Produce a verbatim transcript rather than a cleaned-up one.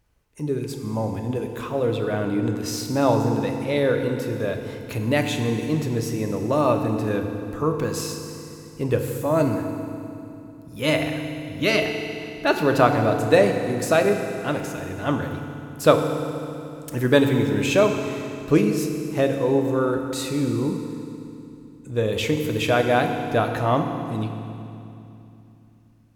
into this moment, into the colors around you, into the smells, into the air, into the connection, into intimacy, into love, into purpose, into fun. Yeah, yeah. That's what we're talking about today. You excited? I'm excited. I'm ready. So, if you're benefiting from the show, please head over to the shrink for the shy guy dot com and you